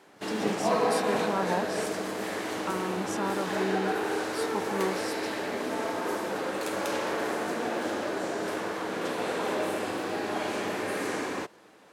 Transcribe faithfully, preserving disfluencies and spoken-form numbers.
Teď se osvětla hest a zároveň schopnost